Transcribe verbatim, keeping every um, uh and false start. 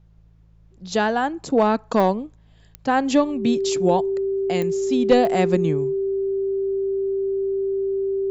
Jalan Tua Kong Tanjong Beach Walk and Cedar Avenue